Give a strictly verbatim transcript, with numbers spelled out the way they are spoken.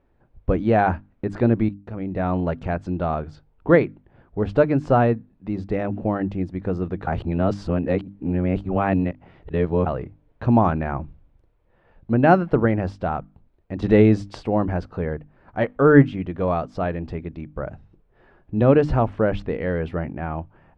But yeah, it's going to be coming down like cats and dogs. Great. We're stuck inside these damn quarantines because of the valley. Come on now. But now that the rain has stopped and today's storm has cleared, I urge you to go outside and take a deep breath. Notice how fresh the air is right now